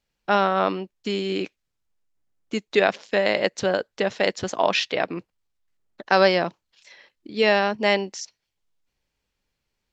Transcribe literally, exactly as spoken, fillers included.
ähm, die, die dürfe, etwa, dürfe etwas aussterben. Aber ja, ja, nein,